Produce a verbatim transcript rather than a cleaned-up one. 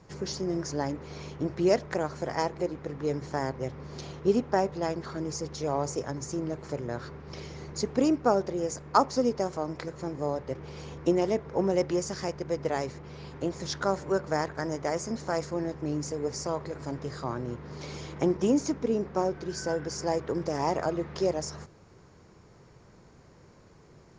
voorsieningslyn en beurtkrag vererger die probleem verder. Hierdie pyplyn gaan die situasie aansienlik verlig. Supreme Poultry is absoluut afhanklik van water en hulle, om hulle besigheid te bedryf en verskaf ook werk aan duisend vyfhonderd mense hoofsaaklik van Tigani. Indien Supreme Poultry sou besluit om te herallokeer as